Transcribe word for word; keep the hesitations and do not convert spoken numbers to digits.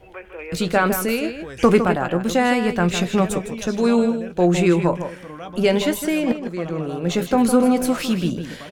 Říkám si, to vypadá dobře, je tam všechno, co potřebuju, použiju ho. Jenže si neuvědomím, že v tom vzoru něco chybí.